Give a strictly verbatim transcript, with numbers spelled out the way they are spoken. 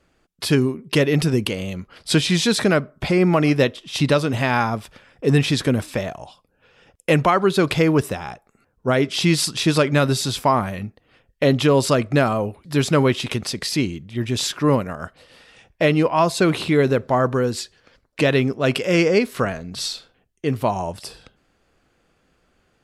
to get into the game. So she's just going to pay money that she doesn't have, and then she's going to fail. And Barbara's okay with that, right? She's she's like, no, this is fine. And Jill's like, no, there's no way she can succeed. You're just screwing her. And you also hear that Barbara's getting like A A friends involved.